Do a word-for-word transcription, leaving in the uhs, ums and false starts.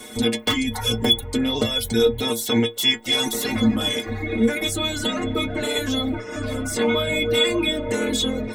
на бит, обид поняла, что я тот самый тип, янг, синgle мейн. Вега свой зад поближе, все мои деньги дышат.